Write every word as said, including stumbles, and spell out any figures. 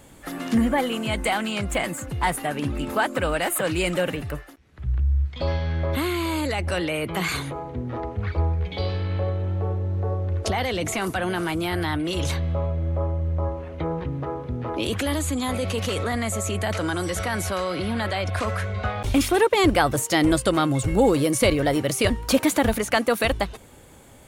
Nueva línea Downy Intense. Hasta veinticuatro horas oliendo rico. Ah, la coleta. Clara elección para una mañana a mil. Y clara señal de que Caitlin necesita tomar un descanso y una Diet Coke. En Flutterby and Galveston nos tomamos muy en serio la diversión. Checa esta refrescante oferta.